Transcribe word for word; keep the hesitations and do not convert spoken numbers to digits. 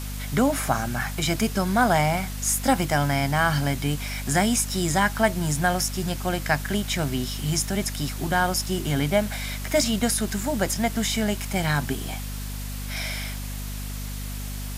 Doufám, že tyto malé, stravitelné náhledy zajistí základní znalosti několika klíčových historických událostí i lidem, kteří dosud vůbec netušili, která by je.